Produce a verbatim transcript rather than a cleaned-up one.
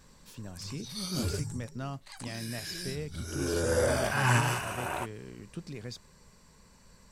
financier. On sait que maintenant, il y a un aspect qui touche avec euh, toutes les responsabilités